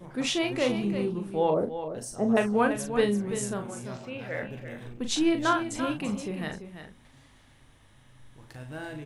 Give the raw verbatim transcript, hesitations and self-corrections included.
Grushenka he knew before, and had once been with someone to see her, but she had not taken to him.